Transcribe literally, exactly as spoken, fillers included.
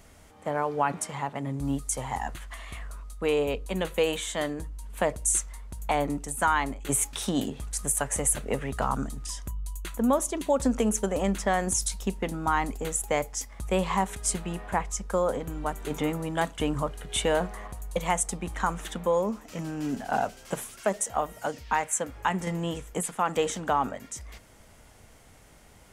that are want to have and a need to have, where innovation, fit, and design is key to the success of every garment. The most important things for the interns to keep in mind is that they have to be practical in what they're doing. We're not doing haute couture. It has to be comfortable in uh, the fit of an item underneath is a foundation garment.